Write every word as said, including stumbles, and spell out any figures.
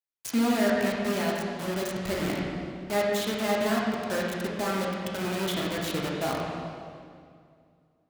Smoller acquiesced with its opinion, yet she had not the courage to form the determination that she would go.